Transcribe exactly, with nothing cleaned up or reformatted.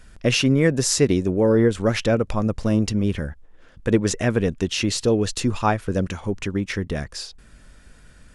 As she neared the city, the warriors rushed out upon the plain to meet her, but it was evident that she still was too high for them to hope to reach her decks.